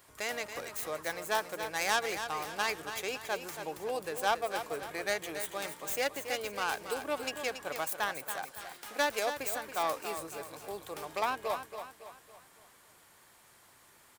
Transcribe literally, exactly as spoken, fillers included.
Tene kojeg su organizatori najavili kao najvruće ikad zbog lude zabave koju priređuju svojim posjetiteljima, Dubrovnik je prva stanica. Grad je opisan kao izuzetno kulturno blago,